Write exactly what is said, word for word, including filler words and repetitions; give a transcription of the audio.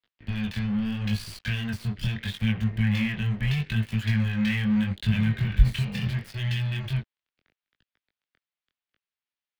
Der Modus ist keine so praktisch, weil du bei jedem Beat einfach jemanden neben dem Teller kaputt und ich zwinge in den Tag.